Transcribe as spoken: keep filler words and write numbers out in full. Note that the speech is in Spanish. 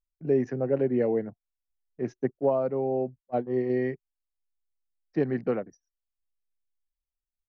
Le dice a una galería, bueno, este cuadro vale cien mil dólares.